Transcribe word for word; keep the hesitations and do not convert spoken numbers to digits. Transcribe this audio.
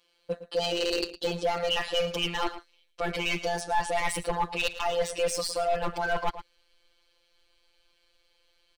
que, que llame la gente, no, porque entonces va a ser así como que, ay, es que eso solo no puedo con